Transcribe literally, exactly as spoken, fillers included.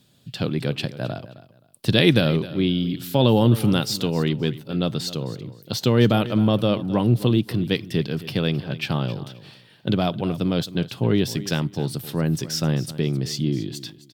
Totally go check that out. Today, though, we follow on from that story with another story. A story about a mother wrongfully convicted of killing her child, and about one of the most notorious examples of forensic science being misused.